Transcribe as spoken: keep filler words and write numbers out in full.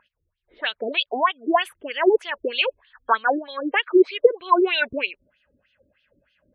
সকালে এক গ্লাস কেরালা চা পেলে আমার মনটা খুশিতে ভরে ওঠে।